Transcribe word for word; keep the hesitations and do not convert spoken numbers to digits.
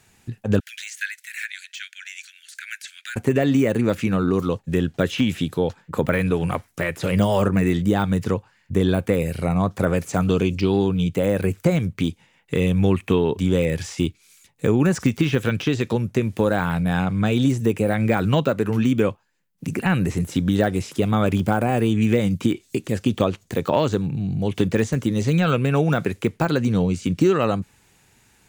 dal punto di vista letterario che geopolitico Mosca, ma insomma parte da lì, arriva fino all'orlo del Pacifico, coprendo un pezzo enorme del diametro della Terra, no? Attraversando regioni, terre, tempi eh, molto diversi. Una scrittrice francese contemporanea, Maëlys de Kerangal, nota per un libro di grande sensibilità che si chiamava Riparare i viventi e che ha scritto altre cose molto interessanti, ne segnalo almeno una perché parla di noi, si intitola